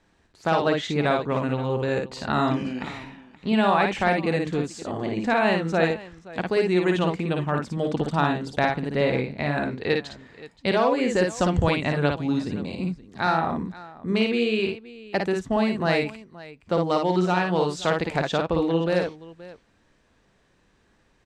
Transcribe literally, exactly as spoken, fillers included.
felt like she had outgrown it a little bit. Um, you know, I tried to get into it so many times. I I played the original Kingdom Hearts multiple times back in the day, and it it always at some point ended up losing me. Um, maybe at this point, like, the level design will start to catch up a little bit.